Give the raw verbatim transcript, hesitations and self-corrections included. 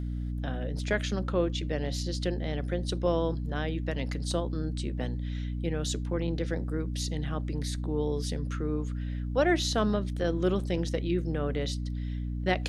uh, instructional coach, you've been an assistant and a principal, now you've been a consultant, you've been, you know, supporting different groups and helping schools improve. What are some of the little things that you've noticed that